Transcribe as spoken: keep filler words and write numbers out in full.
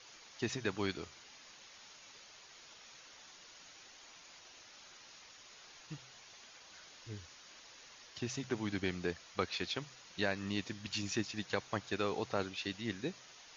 Kesinlikle buydu. Kesinlikle buydu benim de bakış açım. Yani niyetim bir cinsiyetçilik yapmak ya da o tarz bir şey değildi.